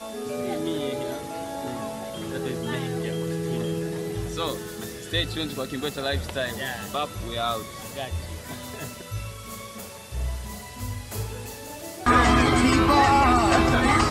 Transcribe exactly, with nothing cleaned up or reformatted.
So stay tuned for Kimbeta Lifestyle. Yeah. Bap, we out. Gotcha.